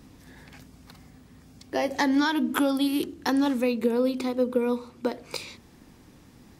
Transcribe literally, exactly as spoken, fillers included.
Guys, I'm not a girly, I'm not a very girly type of girl, but